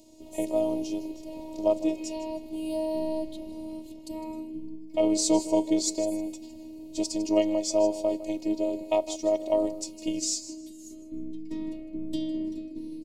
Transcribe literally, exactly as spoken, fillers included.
I lounged and loved it. I was so focused and just enjoying myself. I painted an abstract art piece.